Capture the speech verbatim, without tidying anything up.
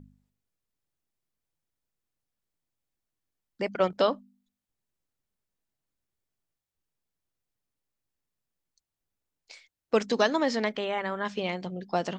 De pronto, Portugal no me suena que haya ganado una final en dos mil cuatro.